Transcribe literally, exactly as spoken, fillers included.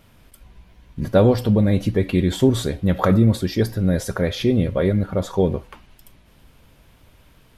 Для того чтобы найти такие ресурсы, необходимо существенное сокращение военных расходов.